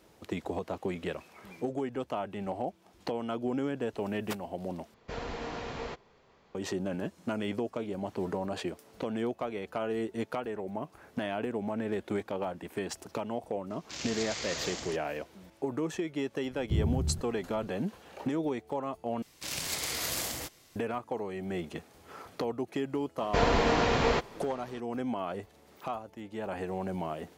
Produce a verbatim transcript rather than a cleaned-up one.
utikuhota kuingira uguo indo ta ndinoho to naguo ni wendetwo ni ndinoho muno ici nene na ni ithukagia matunda onacio to ni ukaga ikariruma na yariruma ni ritwikaga defaced kana ukona ni ria shape yayo undu ucio ingiteithagia multi-story garden ni ugwikora on ndirakorwo imeige tondu kindu ta kwarahirwo ni mai haha tingiarahirwo ni mai